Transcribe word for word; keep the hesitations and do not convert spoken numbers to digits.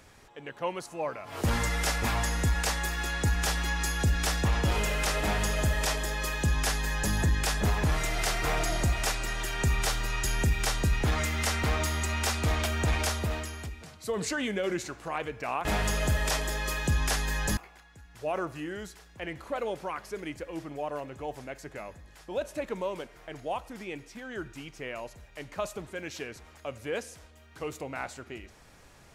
in Nokomis, Florida. So I'm sure you noticed your private dock, water views, and incredible proximity to open water on the Gulf of Mexico. But let's take a moment and walk through the interior details and custom finishes of this coastal masterpiece.